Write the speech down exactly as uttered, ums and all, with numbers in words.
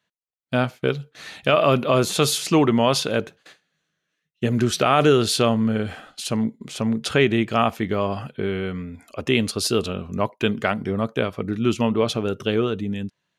Ja, fedt. Ja, og, og så slog det mig også, at jamen, du startede som, øh, som, som tre D-grafiker, øh, og det interesserede dig nok dengang. Det er jo nok derfor, det lyder som om, du også har været drevet af dine